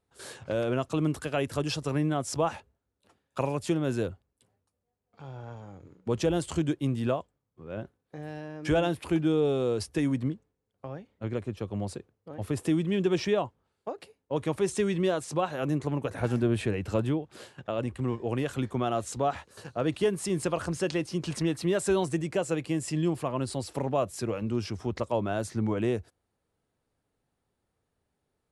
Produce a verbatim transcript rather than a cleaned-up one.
آه من اقل من دقيقه غادي تغاديو شاطرين هذا الصباح قررتي ولا مازال؟ آه بون tu as l'instru de Indila ouais. euh... tu as l'instru de Stay With Me oui. avec laquelle tu as commencé oui. on fait Stay With Me دابا شويه اوكي اوكي on fait Stay With Me هذا الصباح غادي نطلب منك واحد الحاجه دابا شويه عيد راديو غادي نكملوا الاغنيه خليكم معنا هذا الصباح avec يانسين صفر خمسة ثلاثين ثلاثمية ثمانية سيدونس ديديكاس avec يانسين اليوم في لا في الرباط سيروا عنده شوفوا تلاقاو معاه سلموا عليه